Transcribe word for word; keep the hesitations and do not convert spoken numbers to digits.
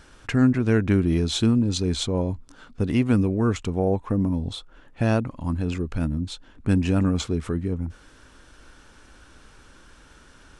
turned to their duty as soon as they saw that even the worst of all criminals had, on his repentance, been generously forgiven.